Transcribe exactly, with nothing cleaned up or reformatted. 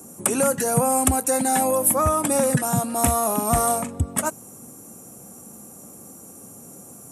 Kilo te wa matena wo for me mama.